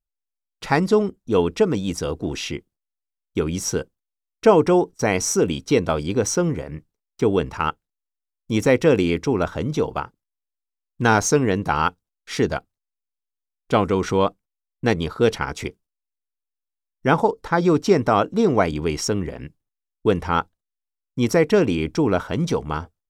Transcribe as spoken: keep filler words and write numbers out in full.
禅宗有这么一则故事：有一次，赵州在寺里见到一个僧人，就问他：“你在这里住了很久吧？”那僧人答：“是的。”赵州说：“那你喝茶去。”然后他又见到另外一位僧人，问他：“你在这里住了很久吗？”